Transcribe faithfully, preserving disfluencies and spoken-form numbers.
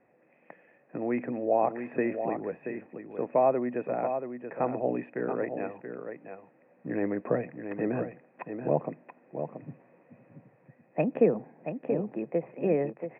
and we can walk we can safely walk with safely you. So, Father, we just so ask, Father, we just come, ask, Holy Spirit, come right Holy now. Spirit right now. In your name we pray. In your name Amen. We pray. Amen. Welcome. Welcome. Thank you. Thank you. Thank you. This is this